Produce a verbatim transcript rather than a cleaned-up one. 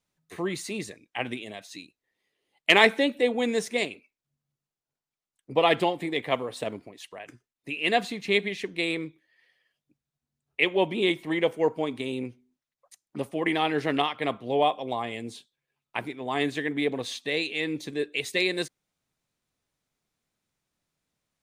preseason out of the N F C. And I think they win this game. But I don't think they cover a seven-point spread. The N F C Championship game, it will be a three to four-point game. The 49ers are not going to blow out the Lions. I think the Lions are going to be able to stay into the stay in this